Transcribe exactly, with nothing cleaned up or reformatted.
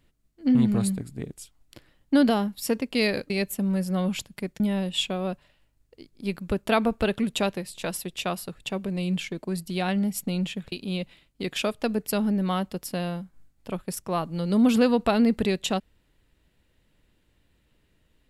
Mm-hmm. Мені просто так здається. Ну так, да, все-таки є це ми знову ж таки, що якби треба переключатись час від часу, хоча б на іншу якусь діяльність, на інших. І якщо в тебе цього немає, то це трохи складно. Ну, можливо, певний період часу.